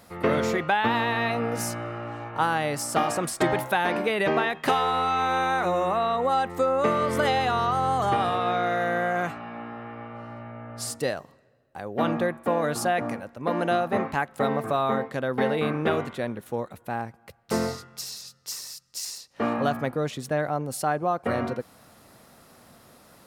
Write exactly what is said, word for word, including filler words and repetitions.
Grocery bags. I saw some stupid fag get hit by a car. Oh, what fools they all are. Still, I wondered for a second at the moment of impact from afar. Could I really know the gender for a fact? I left my groceries there on the sidewalk, ran to the